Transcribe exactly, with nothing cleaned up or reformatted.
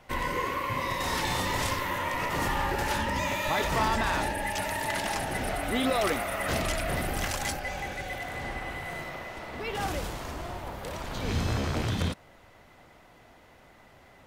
Pipe bomb out. Reloading. Reloading.